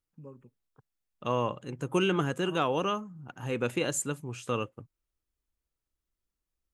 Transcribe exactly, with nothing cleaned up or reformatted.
برضو. اه، انت كل ما هترجع اه. ورا هيبقى في اسلاف مشتركة.